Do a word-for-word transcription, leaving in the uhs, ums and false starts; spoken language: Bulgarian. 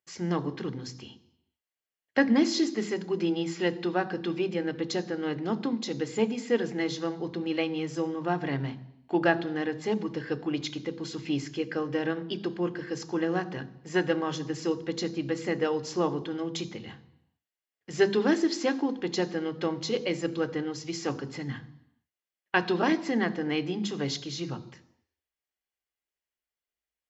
с много трудности. Та днес, шестдесет години след това, като видя напечатано едно томче беседи, се разнежвам от умиление за онова време, когато на ръце бутаха количките по Софийския калдъръм и топуркаха с колелата, за да може да се отпечати беседа от словото на учителя. Затова за всяко отпечатано томче е заплатено с висока цена. А това е цената на един човешки живот.